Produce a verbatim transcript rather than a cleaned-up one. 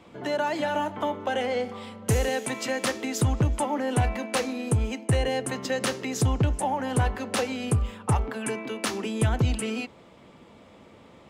तेरा यारा तो परे तेरे पिछे जट्टी सूट पाने लग पई, तेरे पिछे जट्टी सूट पाने लग पई। आकड़ तू कुड़ियां दी ली